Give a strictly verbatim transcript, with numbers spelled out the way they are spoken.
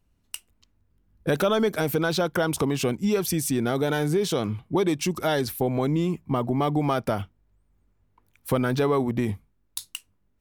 Economic and Financial Crimes Commission (E F C C) na organization wey dey chook eyes for money magu-magu matter for Naija where we dey.